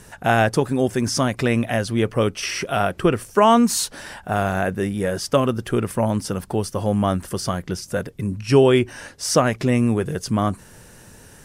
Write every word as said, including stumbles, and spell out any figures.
uh, talking all things cycling as we approach uh, Tour de France, uh, the uh, start of the Tour de France, and of course the whole month for cyclists that enjoy cycling, whether it's mountain